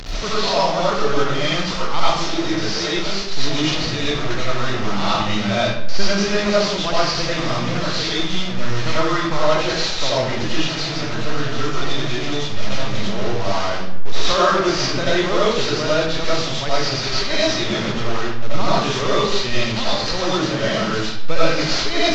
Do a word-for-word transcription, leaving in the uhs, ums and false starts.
First of all, what are the demands? Obviously, the safety solutions needed for recovery were not being met. Since the N S was wisely taken on different safety and recovery projects, solving deficiencies in recovery for individuals and companies worldwide. What started with synthetic ropes has led to Custom Splice's expansive inventory of not just ropes and colors and banners, but an expansive